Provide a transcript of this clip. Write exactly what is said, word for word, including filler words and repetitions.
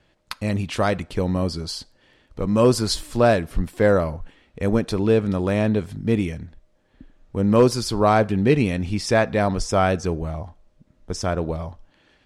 and he tried to kill Moses. But Moses fled from Pharaoh and went to live in the land of Midian. When Moses arrived in Midian, he sat down beside a well, beside a well.